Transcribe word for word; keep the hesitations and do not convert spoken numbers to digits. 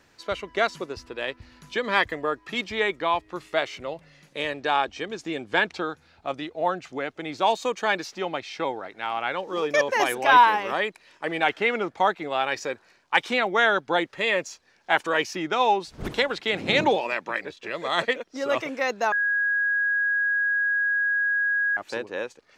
Special guest with us today, Jim Hackenberg, P G A golf professional, and uh, Jim is the inventor of the Orange Whip, and he's also trying to steal my show right now, and I don't really know if I like it, right? I mean, I came into the parking lot and I said, I can't wear bright pants after I see those. The cameras can't handle all that brightness, Jim, all right? You're so. Looking good, though. Absolutely. Fantastic.